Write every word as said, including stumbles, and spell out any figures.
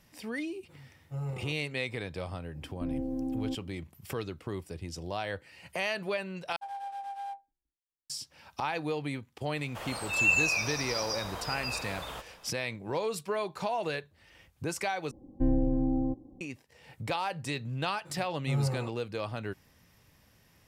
three. He ain't making it to one hundred twenty, which will be further proof that he's a liar. And when uh, I will be pointing people to this video and the timestamp saying, Rosebro called it. This guy was... God did not tell him he was going to live to one hundred.